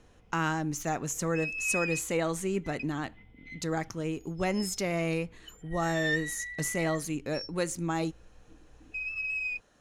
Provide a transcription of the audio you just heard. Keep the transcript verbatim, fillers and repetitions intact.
Um, so that was sort of sort of salesy, but not directly. Wednesday was a salesy, uh, was my